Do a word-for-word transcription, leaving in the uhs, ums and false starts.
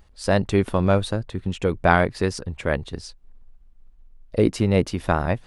sent to Formosa to construct barracks and trenches. eighteen eighty-five,